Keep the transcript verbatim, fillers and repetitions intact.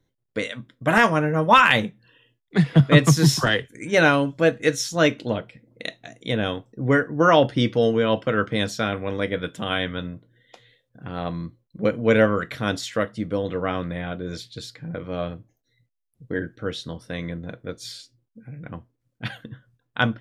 but, but I want to know why. It's just, right. you know, but it's like, look, you know, we're, we're all people. We all put our pants on one leg at a time. And um, wh- whatever construct you build around that is just kind of a weird personal thing. And that, that's, I don't know. I'm,